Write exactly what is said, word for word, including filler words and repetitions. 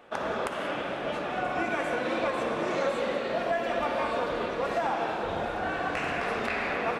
Двигайся, двигайся, двигайся. Вот дайте покажу. Вот так.